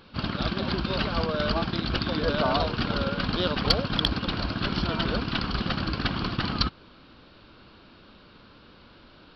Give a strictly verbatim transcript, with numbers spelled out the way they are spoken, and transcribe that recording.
Ja, dat is nou uh, die, die uh, uh, wereldrol.